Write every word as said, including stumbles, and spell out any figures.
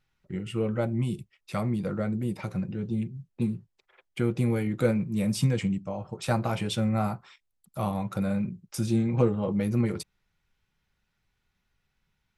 比如说 Redmi 小米的 Redmi 它可能就定定就定位于更年轻的群体，包括像大学生啊，嗯、呃，可能资金或者说没这么有钱。